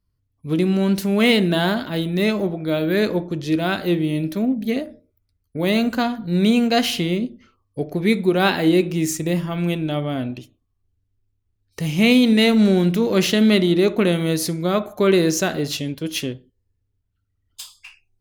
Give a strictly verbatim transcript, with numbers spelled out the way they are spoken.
Buri muntu weena aine obugabe okugira ebintu bye wenka ningashi okubigura ayegisire hamwe n'abandi. Tihaine muntu oshemereire kuremesibwa kukoresa ekintu kye.